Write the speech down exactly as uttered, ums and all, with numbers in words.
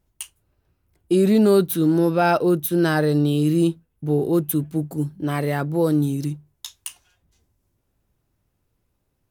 iri na otu mụbaa otu narị na iri bụ otu puku narị abụọ na iri.